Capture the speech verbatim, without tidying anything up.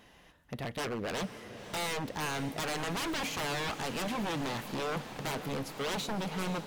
I talk to everybody. And um, at our November show, I interviewed Matthew about the inspiration behind the